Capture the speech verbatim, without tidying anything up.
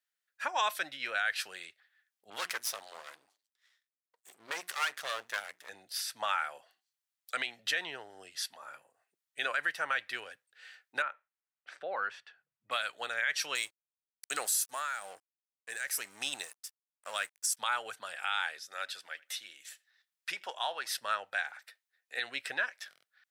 How often do you actually look at someone, make eye contact, and smile? I mean, genuinely smile. You know, every time I do it, not forced, but when I actually, you know, smile and actually mean it, I like smile with my eyes, not just my teeth. People always smile back, and we connect.